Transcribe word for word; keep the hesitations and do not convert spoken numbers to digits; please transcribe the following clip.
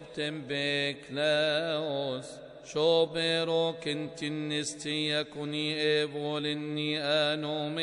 بكلاوس شوبرو كنت النستي يكوني إيفولني آنومي